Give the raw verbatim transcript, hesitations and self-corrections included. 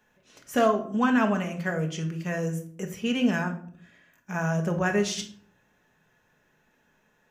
So one, I want to encourage you because it's heating up. Uh, the weather's